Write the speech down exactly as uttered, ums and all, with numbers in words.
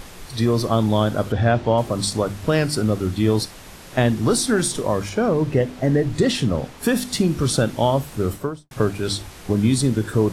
Deals online up to half off on select plants and other deals. And listeners to our show get an additional fifteen percent off their first purchase when using the code